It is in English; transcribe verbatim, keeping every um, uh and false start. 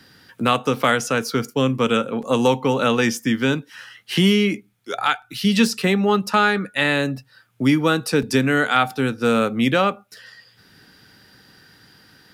not the Fireside Swift one, but a, a local L A Steven. He I, he just came one time, and we went to dinner after the meetup.